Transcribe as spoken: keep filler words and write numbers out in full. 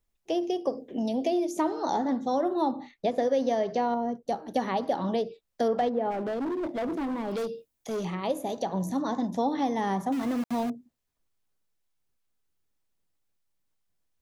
cái cái cục những cái sống ở thành phố đúng không? Giả sử bây giờ cho cho cho Hải chọn đi, từ bây giờ đến đến sau này đi, thì Hải sẽ chọn sống ở thành phố hay là sống ở nông thôn?